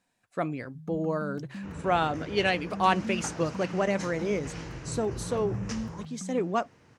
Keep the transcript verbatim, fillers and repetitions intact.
from your board, from, you know, on Facebook, like whatever it is. So, so like you said, at what